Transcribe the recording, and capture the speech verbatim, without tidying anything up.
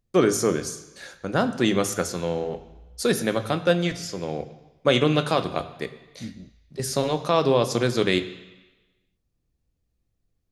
そうです、そうです。まあ、なんと言いますか、その、そうですね、まあ、簡単に言うと、その、まあ、いろんなカードがあって、うんで、そのカードはそれぞれ